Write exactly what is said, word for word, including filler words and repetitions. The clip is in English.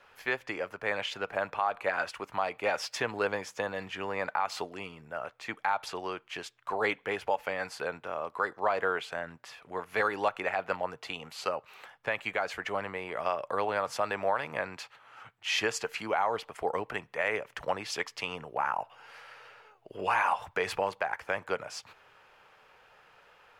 fifty of the Banish to the Pen podcast with my guests, Tim Livingston and Julian Asselin, uh, two absolute just great baseball fans and uh, great writers, and we're very lucky to have them on the team. So thank you guys for joining me uh, early on a Sunday morning and just a few hours before opening day of twenty sixteen. Wow. Wow. Baseball's back. Thank goodness.